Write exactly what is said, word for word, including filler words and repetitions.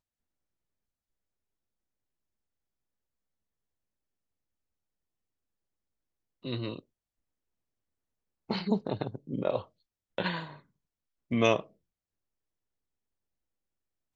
Ujú. No, no.